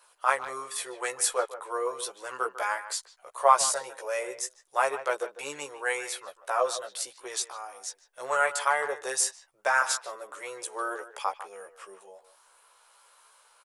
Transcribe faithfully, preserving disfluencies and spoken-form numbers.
I move through windswept groves of limber backs, across sunny glades, lighted by the beaming rays from a thousand obsequious eyes, and when I tired of this, basked on the green's word of popular approval.